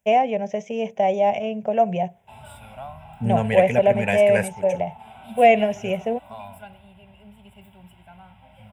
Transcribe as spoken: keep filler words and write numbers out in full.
Sea, yo no sé si está allá en Colombia. No, No, o mira que es la solamente primera vez de que la escucho. Venezuela. Bueno, sí, ese es un